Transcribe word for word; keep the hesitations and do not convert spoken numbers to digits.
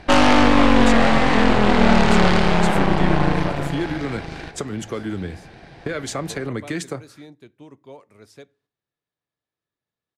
Selvfølgelig det er Radio fire-lytterne, som ønsker at lytte med. Her er vi samtaler med gæster.